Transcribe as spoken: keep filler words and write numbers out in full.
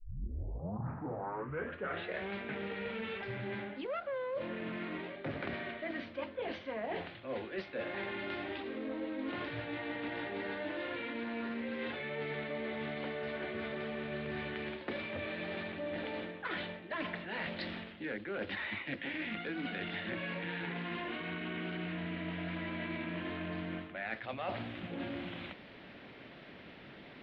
Yoo-hoo! There's a step there, sir. Oh, is there? Yeah, good. Isn't it? May I come up?